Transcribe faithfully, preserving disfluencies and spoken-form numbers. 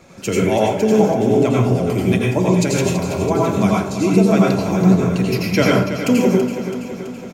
罪惡中國冇任何權力可以制裁台灣人民，只因為台灣人嘅主張。中國